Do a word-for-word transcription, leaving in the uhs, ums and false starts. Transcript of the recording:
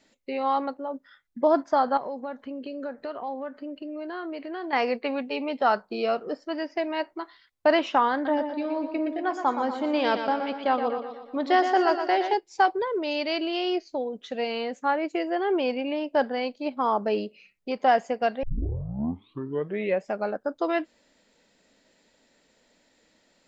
सकती हो। और मतलब बहुत ज्यादा ओवर थिंकिंग करते हो, और ओवर थिंकिंग में ना मेरी ना नेगेटिविटी में जाती है, और उस वजह से मैं इतना परेशान रहती हूँ कि मुझे ना समझ ही नहीं आता मैं क्या करूँ। मुझे ऐसा लगता है शायद सब ना मेरे लिए ही सोच रहे हैं, सारी चीजें ना मेरे लिए ही कर रहे हैं कि हाँ भाई ये तो ऐसे कर रही, कर रही है, ऐसा गलत है। तो मैं